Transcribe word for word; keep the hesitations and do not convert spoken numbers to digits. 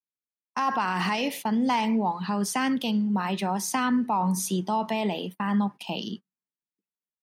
阿爸喺粉嶺皇后山徑買左三磅士多啤梨返屋企